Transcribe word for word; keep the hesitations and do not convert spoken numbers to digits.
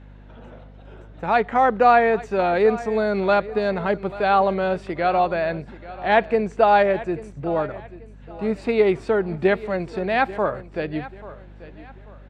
It's a high-carb diet, uh, insulin, leptin, hypothalamus, you got all that. And Atkins diet, it's boredom. Do you see a certain difference in effort that you